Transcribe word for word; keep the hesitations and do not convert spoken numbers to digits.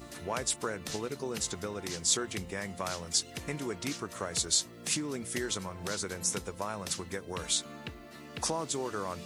widespread political instability and surging gang violence, into a deeper crisis, fueling fears among residents that the violence would get worse. Claude's order on